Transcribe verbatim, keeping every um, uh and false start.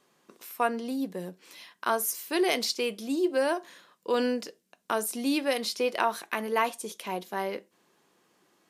von Liebe. Aus Fülle entsteht Liebe und aus Liebe entsteht auch eine Leichtigkeit, weil